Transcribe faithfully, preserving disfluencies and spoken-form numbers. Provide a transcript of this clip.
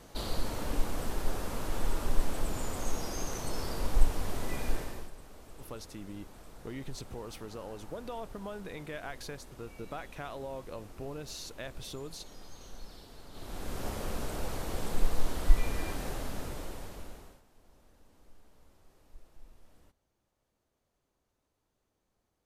Fuzz T V, where you can support us for as little as one dollar per month and get access to the, the back catalogue of bonus episodes.